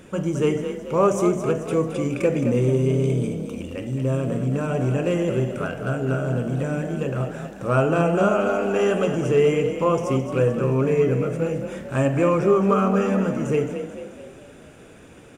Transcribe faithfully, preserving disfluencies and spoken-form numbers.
Di sei posi tracciocchi cabinetti, la la la la la la, tra la la la la la, tra la la la, me disait posi très drôle de ma feuille. Un bien jour ma mère me disait